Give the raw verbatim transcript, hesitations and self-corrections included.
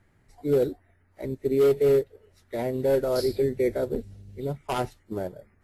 S Q L and create a standard Oracle database in a fast manner.